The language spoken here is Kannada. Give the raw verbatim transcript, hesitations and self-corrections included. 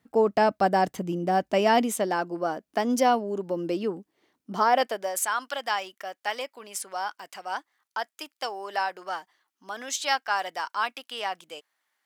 ಟೆರಾಕೋಟ ಪದಾರ್ಥದಿಂದ ತಯಾರಿಸಲಾಗುವ ತಂಜಾವೂರು ಬೊಂಬೆಯು ಭಾರತದ ಸಾಂಪ್ರದಾಯಿಕ ತಲೆ ಕುಣಿಸುವ ಅಥವಾ ಅತ್ತಿತ್ತ ಓಲಾಡುವ ಮನುಷ್ಯಾಕಾರದ ಆಟಿಕೆಯಾಗಿದೆ.